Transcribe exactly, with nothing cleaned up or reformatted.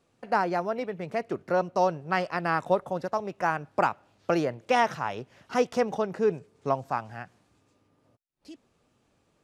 ดาย้ำว่านี่เป็นเพียงแค่จุดเริ่มต้นในอนาคตคงจะต้องมีการปรับเปลี่ยนแก้ไขให้เข้มข้นขึ้นลองฟังฮะ